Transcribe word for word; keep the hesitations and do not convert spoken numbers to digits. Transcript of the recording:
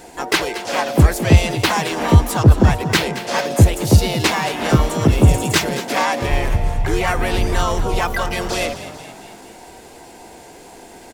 I'm quick, got a verse for anybody wanna talk about the clip. I've been taking shit like you don't wanna hear me trip. Goddamn, do y'all really know who y'all fucking with?